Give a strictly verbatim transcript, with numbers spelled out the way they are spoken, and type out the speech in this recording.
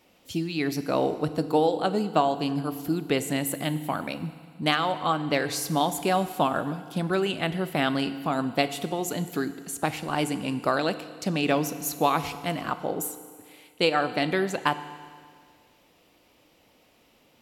few years ago with the goal of evolving her food business and farming. Now on their small-scale farm, Kimberly and her family farm vegetables and fruit, specializing in garlic, tomatoes, squash, and apples. They are vendors at